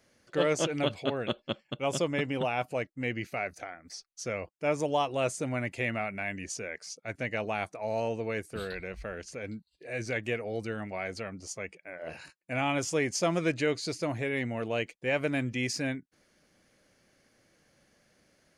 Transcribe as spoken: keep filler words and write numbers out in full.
gross and abhorrent. It also made me laugh like maybe five times. So that was a lot less than when it came out in ninety-six. I think I laughed all the way through it at first. And as I get older and wiser, I'm just like, ugh. And honestly, some of the jokes just don't hit anymore. Like they have an indecent